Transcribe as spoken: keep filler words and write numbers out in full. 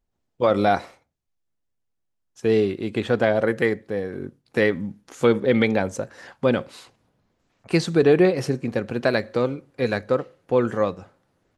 Por la... Sí, y que yo te agarré y te, te, te- fue en venganza. Bueno, ¿qué superhéroe es el que interpreta al actor, el actor Paul Rudd?